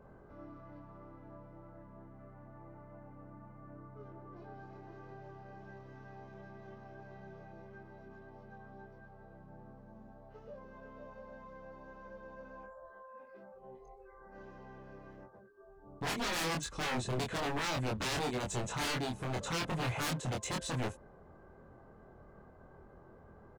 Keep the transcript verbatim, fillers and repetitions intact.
Let your eyes close and become aware of your body in its entirety from the top of your head to the tips of your